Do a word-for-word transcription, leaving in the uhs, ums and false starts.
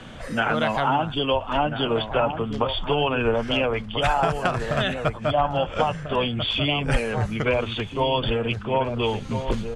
No, no, Angelo, Angelo no, è stato Angelo, il bastone Angelo della mia vecchiaia, abbiamo fatto insieme diverse cose, ricordo